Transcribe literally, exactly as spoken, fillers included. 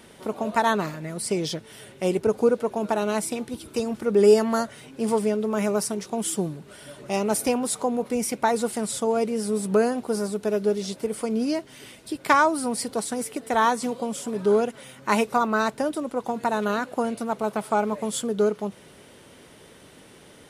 Procon Paraná, né? Ou seja, ele procura o Procon Paraná sempre que tem um problema envolvendo uma relação de consumo. É, nós temos como principais ofensores os bancos, as operadoras de telefonia, que causam situações que trazem o consumidor a reclamar tanto no Procon Paraná quanto na plataforma consumidor ponto com.